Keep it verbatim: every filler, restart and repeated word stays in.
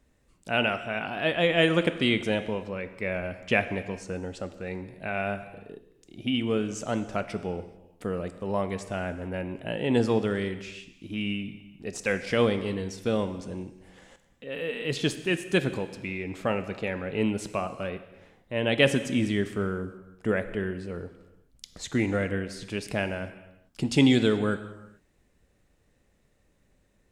I don't know. I, I, I look at the example of like uh, Jack Nicholson or something. Uh, he was untouchable for like the longest time, and then in his older age, he it started showing in his films, and it's just it's difficult to be in front of the camera in the spotlight. And I guess it's easier for directors or screenwriters to just kind of continue their work